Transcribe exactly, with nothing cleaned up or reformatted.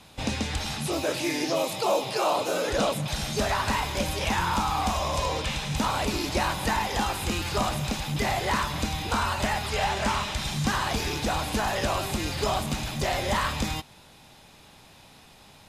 Sumergidos con códulos y una bendición. Ahí yacen los hijos de la madre tierra. Ahí yacen los hijos de la